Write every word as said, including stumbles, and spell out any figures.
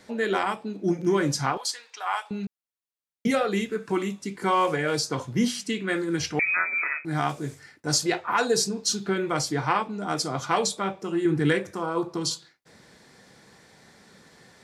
laden und nur ins Haus entladen. Hier, liebe Politiker, wäre es doch wichtig, wenn wir eine Strom haben, dass wir alles nutzen können, was wir haben, also auch Hausbatterie und Elektroautos.